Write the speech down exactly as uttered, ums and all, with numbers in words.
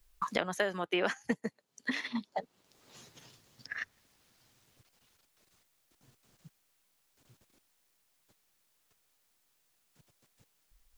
ya uno se desmotiva.